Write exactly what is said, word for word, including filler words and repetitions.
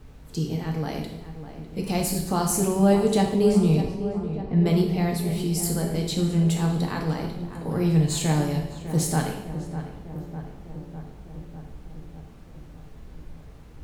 in Adelaide. The case was plastered all over Japanese news, and many parents refused to let their children travel to Adelaide, or even Australia, for study.